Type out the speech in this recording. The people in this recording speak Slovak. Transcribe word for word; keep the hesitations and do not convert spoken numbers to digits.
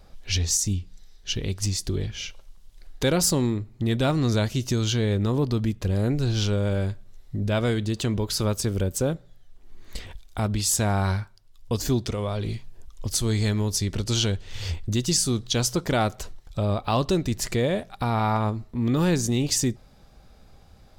že si, že existuješ. Teraz som nedávno zachytil, že je novodobý trend, že dávajú deťom boxovacie vrece, aby sa odfiltrovali od svojich emócií, pretože deti sú častokrát uh, autentické a mnohé z nich si